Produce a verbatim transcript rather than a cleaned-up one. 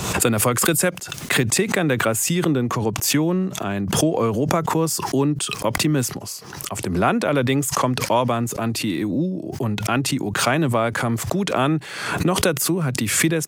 Sein Erfolgsrezept? Kritik an der grassierenden Korruption, ein Pro-Europa-Kurs und Optimismus. Auf dem Land allerdings kommt Orbáns Anti-E U- und Anti-Ukraine-Wahlkampf gut an. Noch dazu hat die Fidesz